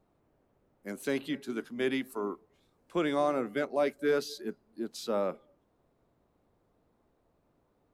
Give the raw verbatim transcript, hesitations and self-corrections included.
And thank you to the committee for putting on an event like this. It, it's uh,